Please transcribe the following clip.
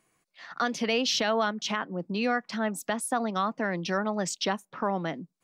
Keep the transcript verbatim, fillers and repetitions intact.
On today's show, I'm chatting with New York Times bestselling author and journalist Jeff Pearlman.